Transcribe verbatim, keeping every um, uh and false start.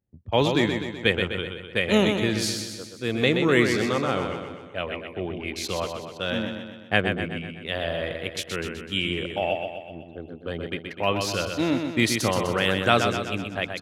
Positive benefit there mm. because the memories, and I know going four years cycles, so having the uh, extra year off in terms of being a bit closer mm. this time around doesn't impact